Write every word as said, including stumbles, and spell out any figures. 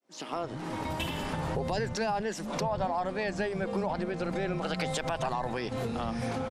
حاضر. وبعدين تلاقي ناس بتقعد على العربيه زي ما يكونوا قاعدين بيضربوا المخدة كشافات على العربيه. اه